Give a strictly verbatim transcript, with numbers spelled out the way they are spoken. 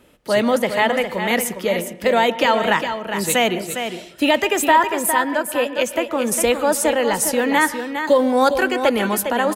Podemos dejar de comer si quieres, pero hay que ahorrar, en serio. Fíjate que estaba pensando que este consejo se relaciona con otro que tenemos para